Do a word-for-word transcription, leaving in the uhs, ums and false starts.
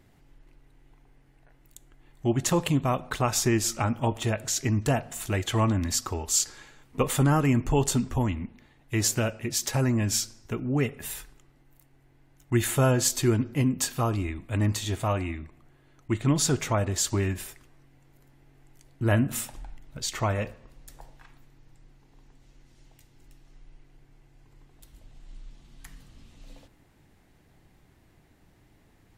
We'll be talking about classes and objects in depth later on in this course, but for now the important point is that it's telling us that width refers to an int value, an integer value. We can also try this with length. Let's try it.